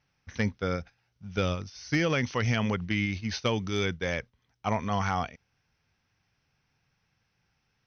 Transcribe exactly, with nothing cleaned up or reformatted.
I think the the ceiling for him would be he's so good that I don't know how